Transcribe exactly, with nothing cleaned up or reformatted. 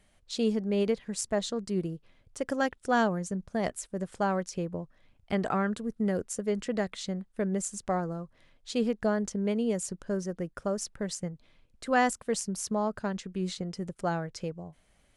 She had made it her special duty to collect flowers and plants for the flower table, and armed with notes of introduction from Missus Barlow, she had gone to many a supposedly close person to ask for some small contribution to the flower table.